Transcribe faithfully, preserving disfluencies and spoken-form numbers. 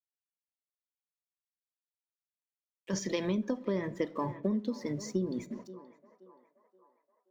Los elementos pueden ser conjuntos en sí mismos.